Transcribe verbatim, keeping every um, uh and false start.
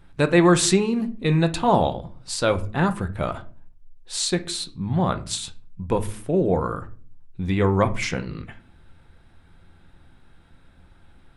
that they were seen in Natal, South Africa, six months before the eruption.